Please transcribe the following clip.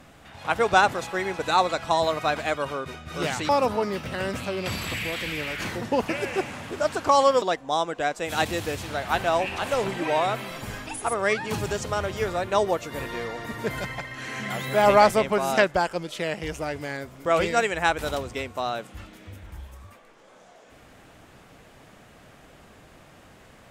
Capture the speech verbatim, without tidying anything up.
I feel bad for screaming, but that was a call-out if I've ever heard or yeah. seen. Call-out of when your parents tell you not to put the fork in the electrical board. That's a call-out of like mom or dad saying, I did this. She's like, I know. I know who you are. I've been raising you for this amount of years. I know what you're going to do. Now Russell puts five. his head back on the chair. He's like, man. Bro, he's not even happy that that was game five.